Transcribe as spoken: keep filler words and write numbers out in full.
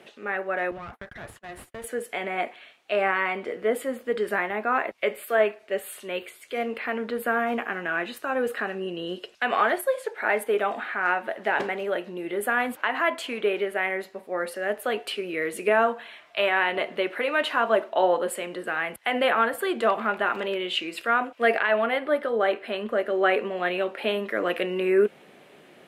my what I want for Christmas. This was in it, and this is the design I got. It's like the snake skin kind of design. I don't know, I just thought it was kind of unique. I'm honestly surprised they don't have that many like new designs. I've had two day designers before, so that's like two years ago, and they pretty much have like all the same designs, and they honestly don't have that many to choose from. Like I wanted like a light pink, like a light millennial pink, or like a nude.